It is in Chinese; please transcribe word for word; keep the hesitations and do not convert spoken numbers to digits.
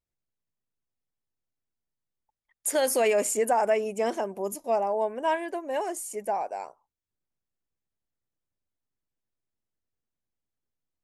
厕所有洗澡的已经很不错了，我们当时都没有洗澡的。